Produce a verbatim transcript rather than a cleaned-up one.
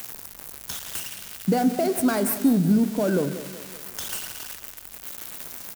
Dem paint my school blue color.